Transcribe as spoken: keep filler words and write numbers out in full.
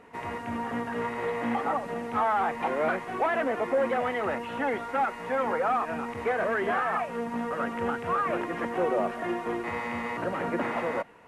Oh, all right. All right. Wait a minute before we go anywhere. Shoes, socks, jewelry, off. Yeah. Get it. Hurry up. All right, come on, come on. Get your coat off. Come on, get your coat off.